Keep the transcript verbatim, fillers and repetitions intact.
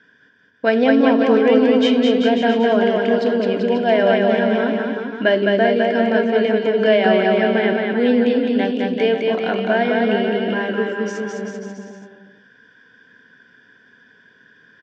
Wanyama wa porini nchini Uganda huwa wanatunzwa kwenye mbuga ya wanyama mbalimbali kama vile mbuga ya wanyama ya Bwindi na Kidepo ambayo ni maarufu sana.